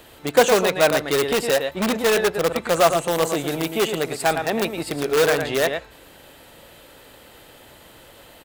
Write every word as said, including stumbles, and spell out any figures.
Birkaç örnek vermek gerekirse, İngiltere'de trafik kazası sonrası yirmi iki yaşındaki Sam Hemming isimli öğrenciye